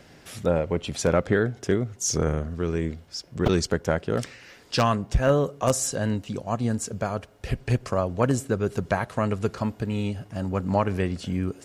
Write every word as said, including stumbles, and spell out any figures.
the, what you've set up here too. It's uh, really, really spectacular. John, tell us and the audience about Pipra. What is the the background of the company and what motivated you